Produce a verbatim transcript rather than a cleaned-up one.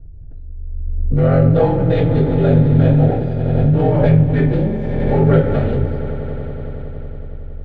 There are no native land mammals, nor amphibians or reptiles.